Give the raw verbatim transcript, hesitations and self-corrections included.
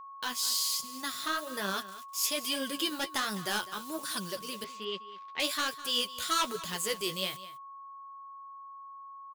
ꯑꯁ, ꯅꯍꯥꯛꯅ ꯁꯦꯗ꯭ꯌꯨꯜꯗꯨꯒꯤ ꯃꯇꯥꯡꯗ ꯑꯃꯨꯛ ꯍꯪꯂꯛꯂꯤꯕꯁꯤ ꯑꯩꯍꯥꯛꯇꯤ ꯊꯥꯕꯨ ꯊꯥꯖꯗꯦꯅꯦ꯫